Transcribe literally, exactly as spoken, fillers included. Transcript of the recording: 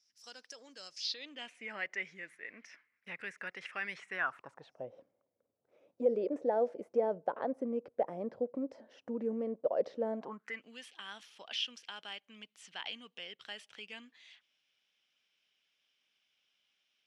Frau Doktor Undorf, schön, dass Sie heute hier sind. Ja, grüß Gott, ich freue mich sehr auf das Gespräch. Ihr Lebenslauf ist ja wahnsinnig beeindruckend. Studium in Deutschland und den U S A, Forschungsarbeiten mit zwei Nobelpreisträgern.